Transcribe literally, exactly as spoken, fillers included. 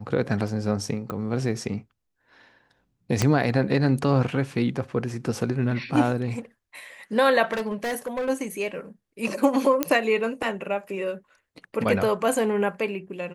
Creo que tenés razón, son cinco, me parece que sí. Encima eran, eran todos re feitos, pobrecitos, salieron al padre. No, la pregunta es cómo los hicieron y cómo salieron tan rápido, porque Bueno, todo pasó en una película,